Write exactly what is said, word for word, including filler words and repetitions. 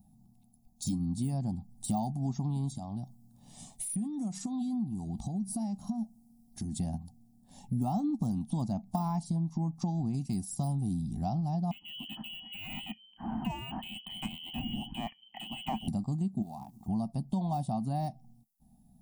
紧接着呢，脚步声音响亮，循着声音扭头再看，只见呢，原本坐在八仙桌周围这三位已然来到李大哥给管住了，别动啊，小子！